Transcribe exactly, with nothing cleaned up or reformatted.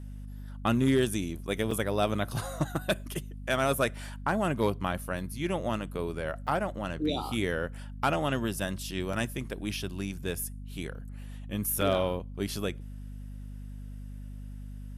on New Year's Eve. Like, it was like eleven o'clock. And I was like, I want to go with my friends. You don't want to go there. I don't want to be yeah. here. I don't want to resent you. And I think that we should leave this here. And so yeah. we should like